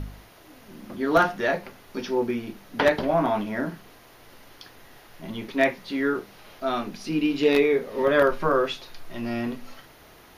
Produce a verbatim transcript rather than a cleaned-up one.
your left deck, which will be deck one on here, and you connect it to your um, C D J or whatever first, and then